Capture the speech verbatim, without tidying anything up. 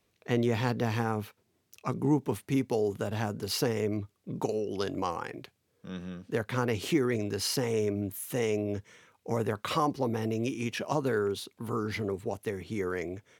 and you had to have a group of people that had the same goal in mind. Mm-hmm. They're kind of hearing the same thing, or they're complementing each other's version of what they're hearing